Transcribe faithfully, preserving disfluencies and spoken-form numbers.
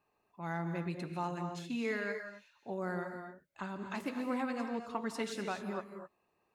or maybe to volunteer, or um, I think we were having a little conversation about your